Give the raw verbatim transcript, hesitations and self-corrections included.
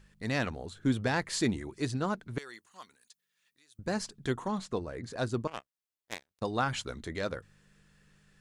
In animals whose back sinew is not very prominent, it is best to cross the legs as above and to lash them together.